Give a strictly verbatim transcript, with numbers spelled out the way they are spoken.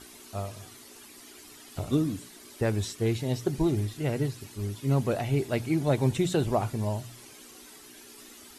uh, uh, blues, Devastation. It's the blues. Yeah, it is the blues. You know, but I hate like even like when Chu says rock and roll.